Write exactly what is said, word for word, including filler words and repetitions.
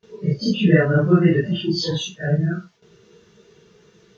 est titulaire d'un brevet de technicien supérieur.